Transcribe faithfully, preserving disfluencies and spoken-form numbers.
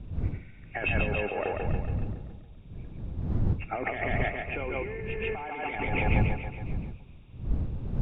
S O four. Okay, so try again.